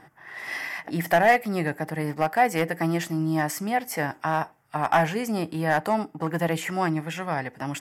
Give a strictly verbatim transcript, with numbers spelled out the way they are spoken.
И вторая книга, которая есть в блокаде, это, конечно, не о смерти, а о жизни и о том, благодаря чему они выживали. Потому что